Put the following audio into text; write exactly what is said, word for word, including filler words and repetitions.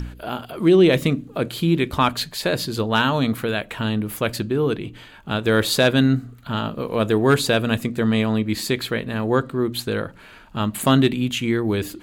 Uh, really, I think a key to clock success is allowing for that kind of flexibility. Uh, there are seven, uh, or there were seven, I think there may only be six right now, work groups that are um, funded each year with